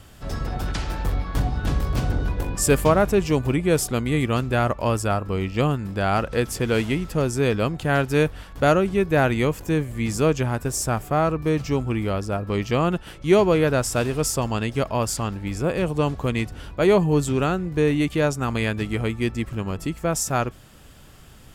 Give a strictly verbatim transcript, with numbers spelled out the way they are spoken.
سفارت جمهوری اسلامی ایران در آذربایجان در اطلاعیه‌ای تازه اعلام کرده برای دریافت ویزا جهت سفر به جمهوری آذربایجان یا باید از طریق سامانه آسان ویزا اقدام کنید و یا حضوراً به یکی از نمایندگی‌های دیپلماتیک و سر